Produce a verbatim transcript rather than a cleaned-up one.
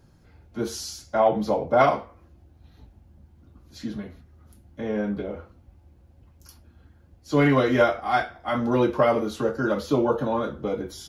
this album's all about. Excuse me. And uh, so anyway, yeah, I, I'm really proud of this record. I'm still working on it, but it's